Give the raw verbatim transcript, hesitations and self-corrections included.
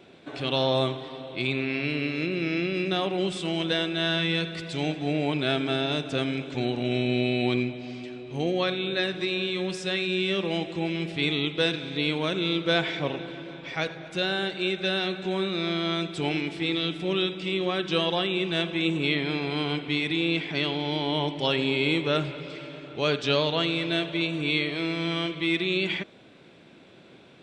إن رسلنا يكتبون ما تمكرون هو الذي يسيركم في البر والبحر حتى إذا كنتم في الفلك وجرين بهم بريح طيبة وجرين بهم بريح